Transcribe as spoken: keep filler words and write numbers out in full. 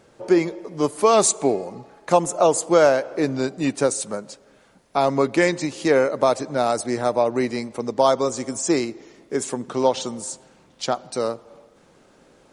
Being the firstborn comes elsewhere in the New Testament, and we're going to hear about it now as we have our reading from the Bible. As you can see, it's from Colossians chapter